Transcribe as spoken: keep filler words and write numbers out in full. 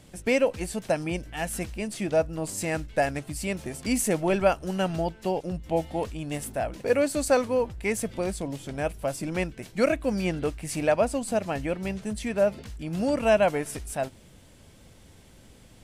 pero eso también hace que en ciudad no sean tan eficientes y se vuelva una moto un poco inestable, pero eso es algo que se puede solucionar fácilmente. Yo recomiendo que si la vas a usar mayormente en ciudad y muy rara vez sal